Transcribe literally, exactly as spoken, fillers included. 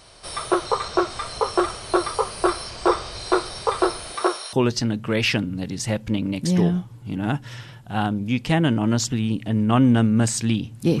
Call it an aggression that is happening next yeah. door, you know. Um, you can anonymously, anonymously yes.